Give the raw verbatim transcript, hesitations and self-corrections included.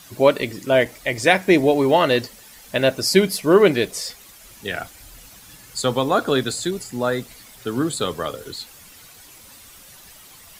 what ex like exactly what we wanted, and that the suits ruined it. Yeah. So, but luckily the suits like the Russo brothers.